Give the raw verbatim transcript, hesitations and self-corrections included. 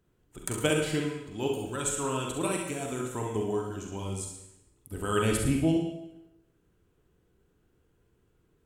The convention, the local restaurants, what I gathered from the workers was they're very nice people.